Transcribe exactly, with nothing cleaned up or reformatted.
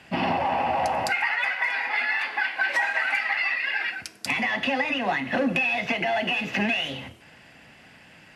And I'll kill anyone who dares to go against me.